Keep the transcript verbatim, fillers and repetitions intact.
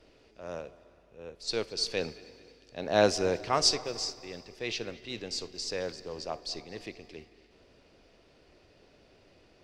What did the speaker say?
uh, uh, surface film. And as a consequence, the interfacial impedance of the cells goes up significantly.